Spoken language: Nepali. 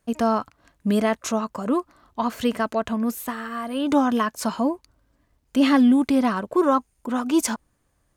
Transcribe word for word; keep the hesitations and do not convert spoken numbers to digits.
त मेरा ट्रकहरू अफ्रिका पठाउनु साह्रै डर लाग्छ हौ। त्यहाँ लुटेराहरूको रगरगी छ।